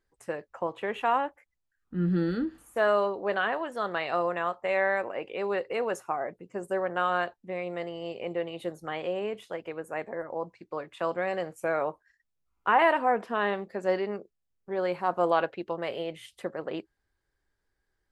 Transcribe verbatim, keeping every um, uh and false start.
to culture shock. Mm-hmm. So when I was on my own out there, like it was it was hard because there were not very many Indonesians my age. Like it was either old people or children, and so I had a hard time because I didn't really have a lot of people my age to relate